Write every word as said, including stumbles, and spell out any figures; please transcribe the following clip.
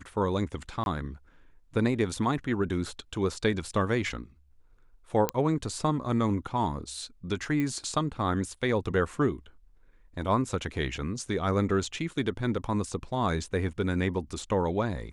for a length of time, the natives might be reduced to a state of starvation. For owing to some unknown cause, the trees sometimes fail to bear fruit, and on such occasions the islanders chiefly depend upon the supplies they have been enabled to store away,